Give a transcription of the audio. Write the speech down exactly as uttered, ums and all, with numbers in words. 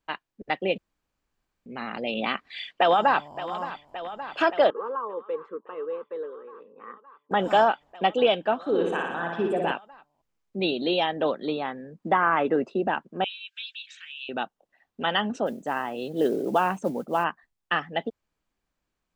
นักเรียนมาอะไรเงี้ยแต่ว่าแบบแต่ว่าแบบแต่ว่าแบบถ้าเกิดว่าเราเป็นชุดไปเวทไปเลยอะไรเงี้ยมันก็นักเรียนก็คือสามารถที่จะแบบหนีเรียนโดดเรียนได้โดยที่แบบไม่ไม่มีใครแบบมานั่งสนใจหรือว่าสมมติว่าอ่ะนัก